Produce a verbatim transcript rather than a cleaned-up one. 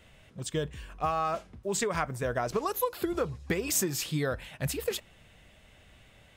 That's good. Uh, we'll see what happens there, guys. But let's look through the bases here and see if there's